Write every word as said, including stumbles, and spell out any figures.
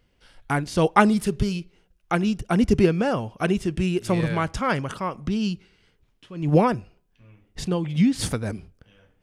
And so I need to be, I need, I need to be a male. I need to be someone yeah. of my time. I can't be twenty-one. Mm. It's no use for them.